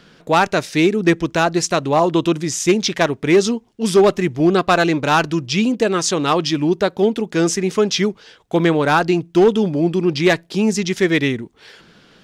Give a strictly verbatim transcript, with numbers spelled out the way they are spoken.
Quarta-feira, o deputado estadual doutor Vicente Caro Preso usou a tribuna para lembrar do Dia Internacional de Luta contra o Câncer Infantil, comemorado em todo o mundo no dia quinze de fevereiro.